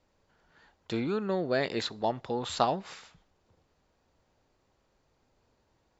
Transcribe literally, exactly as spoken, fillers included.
do you know where is Whampoa South?